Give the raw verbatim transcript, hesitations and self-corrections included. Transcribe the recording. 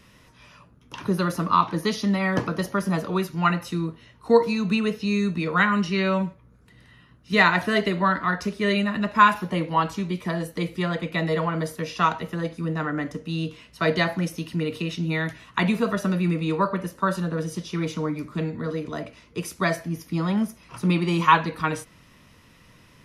because there was some opposition there, but this person has always wanted to court you, be with you, be around you. Yeah, I feel like they weren't articulating that in the past, but they want to because they feel like, again, they don't want to miss their shot. They feel like you and them are meant to be. So I definitely see communication here. I do feel for some of you, maybe you work with this person or there was a situation where you couldn't really like express these feelings. So maybe they had to kind of